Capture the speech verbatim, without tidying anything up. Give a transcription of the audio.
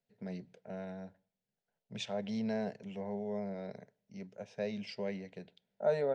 ما يبقى مش عجينة، اللي هو يبقى سايل شوية كده. ايوه